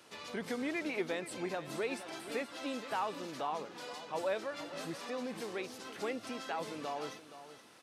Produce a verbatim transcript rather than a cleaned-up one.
Through community events, we have raised fifteen thousand dollars. However, we still need to raise twenty thousand dollars